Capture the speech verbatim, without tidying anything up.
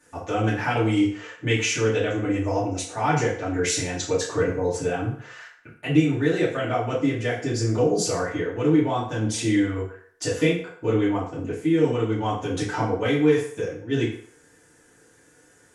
about them, and how do we make sure that everybody involved in this project understands what's critical to them, and being really upfront about what the objectives and goals are here. What do we want them to, to think? What do we want them to feel? What do we want them to come away with? That really